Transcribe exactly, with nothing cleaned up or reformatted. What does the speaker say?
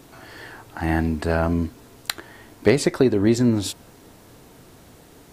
And um, basically the reasons